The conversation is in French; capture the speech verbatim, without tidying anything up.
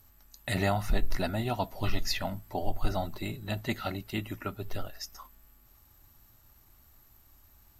Elle est en fait la meilleure projection pour représenter l'intégralité du globe terrestre.